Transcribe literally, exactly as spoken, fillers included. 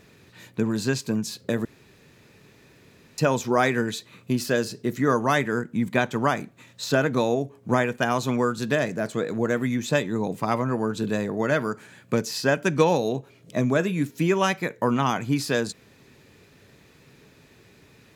the resistance every tells writers, he says, if you're a writer, you've got to write. Set a goal, write a thousand words a day. That's what, whatever you set your goal, five hundred words a day or whatever. But set the goal, and whether you feel like it or not, he says,